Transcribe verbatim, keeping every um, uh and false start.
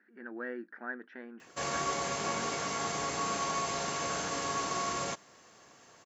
in a way, climate change.